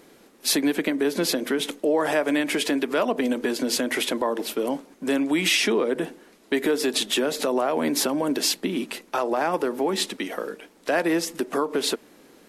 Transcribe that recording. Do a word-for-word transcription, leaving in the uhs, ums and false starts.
significant business interest or have an interest in developing a business interest in Bartlesville, then we should, because it's just allowing someone to speak, allow their voice to be heard. That is the purpose of